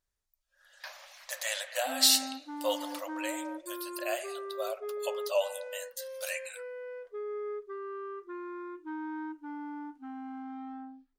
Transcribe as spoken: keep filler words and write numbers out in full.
De delegaasje wol de problemen út it eigen doarp op it algemeen bringe.